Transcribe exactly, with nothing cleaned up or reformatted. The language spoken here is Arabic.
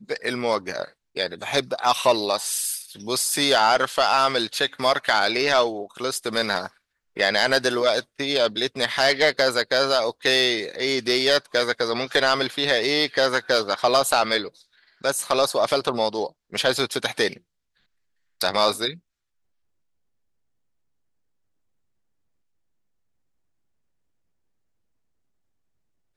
المواجهة، يعني بحب اخلص. بصي، عارفة اعمل تشيك مارك عليها وخلصت منها. يعني انا دلوقتي قابلتني حاجة كذا كذا، اوكي، ايه ديت كذا كذا، ممكن اعمل فيها ايه كذا كذا، خلاص اعمله. بس خلاص، وقفلت الموضوع، مش عايزه يتفتح تاني. فاهم قصدي؟